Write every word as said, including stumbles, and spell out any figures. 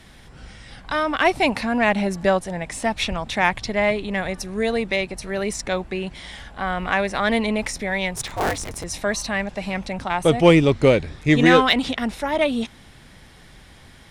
Um, I think Conrad has built an exceptional track today. You know, it's really big, it's really scopy. Um, I was on an inexperienced horse. It's his first time at the Hampton Classic. But boy, he looked good. He you really- know, and he, on Friday he